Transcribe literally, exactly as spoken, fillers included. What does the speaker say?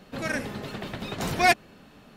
¡Corre!